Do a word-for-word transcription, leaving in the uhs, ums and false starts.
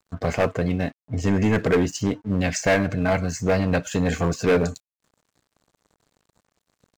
Пожалуйста, Нина, незамедлительно провести неофициальное пленарное заседание для обсуждения реформы Совета.